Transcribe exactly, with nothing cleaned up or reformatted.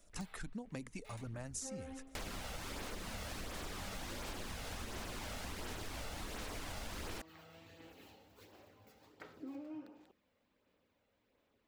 I could not make the other man see it.